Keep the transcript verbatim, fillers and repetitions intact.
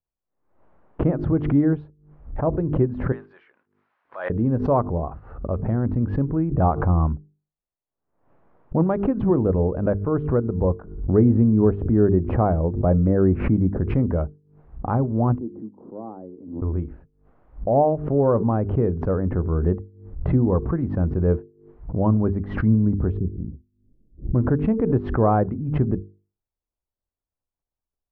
Can't Switch Gears? Helping Kids Transition by Adina Sokoloff of parenting simply dot com. When my kids were little and I first read the book Raising Your Spirited Child by Mary Sheedy Kurchinka, I wanted to cry in relief. All four of my kids are introverted, two are pretty sensitive, one was extremely persistent. When Kurchinka described each of the